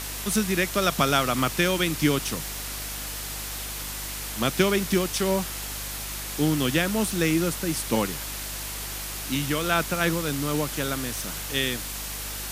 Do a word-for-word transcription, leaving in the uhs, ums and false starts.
Entonces directo a la palabra, Mateo veintiocho. Mateo veintiocho, uno. Ya hemos leído esta historia y yo la traigo de nuevo aquí a la mesa. Eh,